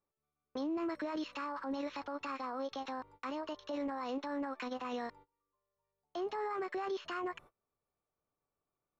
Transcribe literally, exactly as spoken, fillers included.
みんなマクアリスターを褒めるサポーターが多いけど、あれをできてるのは遠藤のおかげだよ。遠藤はマクアリスターの